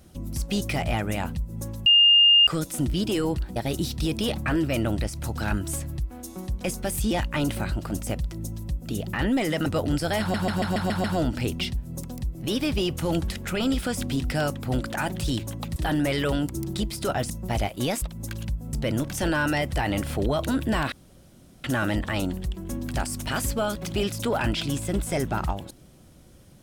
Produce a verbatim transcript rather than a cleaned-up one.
Speaker Area. Kurzen Video erkläre ich dir die Anwendung des Programms. Es basiert auf einem einfachen Konzept. Die Anmeldung über unsere Homepage w w w punkt training for speaker punkt a t. Anmeldung gibst du als bei der ersten Benutzername deinen Vor- und Nachnamen ein. Das Passwort wählst du anschließend selber aus.